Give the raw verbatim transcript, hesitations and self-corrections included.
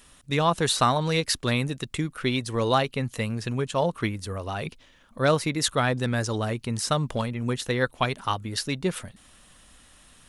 The author solemnly explained that the two creeds were alike in things in which all creeds are alike, or else he described them as alike in some point in which they are quite obviously different.